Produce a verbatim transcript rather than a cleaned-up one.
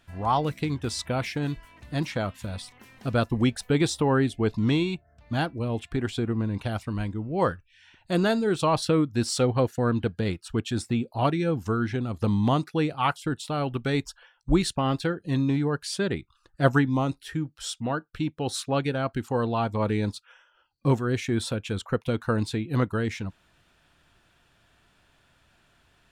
rollicking discussion and shoutfest about the week's biggest stories with me, Matt Welch, Peter Suderman, and Catherine Mangu-Ward. And then there's also the Soho Forum Debates, which is the audio version of the monthly Oxford-style debates we sponsor in New York City. Every month, two smart people slug it out before a live audience over issues such as cryptocurrency, immigration.